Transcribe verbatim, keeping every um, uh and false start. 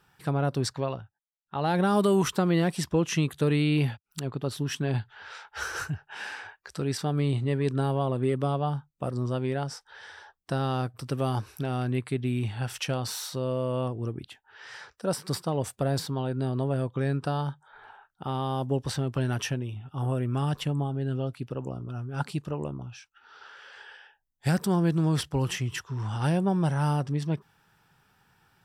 kamarátov je skvelé. Ale ak náhodou už tam je nejaký spoločník, ktorý, ako to slušne, ktorý s vami nevyjednáva, ale vyjebáva, pardon za výraz, tak to treba niekedy včas urobiť. Teraz sa to stalo v Prahe, som mal jedného nového klienta a bol po sebe úplne nadšený. A hovorí, Máťo, mám jeden veľký problém. Aký problém máš? Ja tu mám jednu moju spoločníčku a ja mám rád, my sme